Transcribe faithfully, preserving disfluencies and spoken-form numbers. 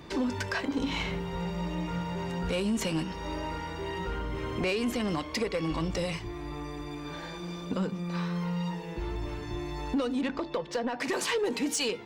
어떡하니? 내 인생은 내 인생은 어떻게 되는 건데? 넌, 넌 잃을 것도 없잖아. 그냥 살면 되지.